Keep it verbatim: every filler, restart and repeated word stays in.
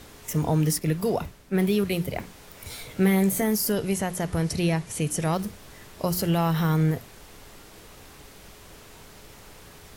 liksom, om det skulle gå. Men det gjorde inte det. Men sen så, vi satt så här på en tre sitsrad och så la han